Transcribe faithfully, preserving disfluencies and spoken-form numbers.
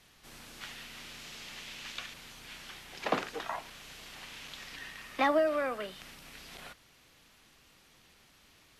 Now, where were we?